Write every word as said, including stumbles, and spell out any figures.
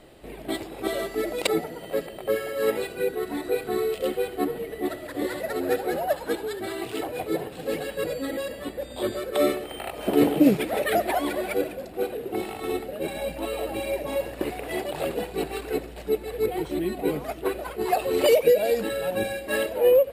Sleep.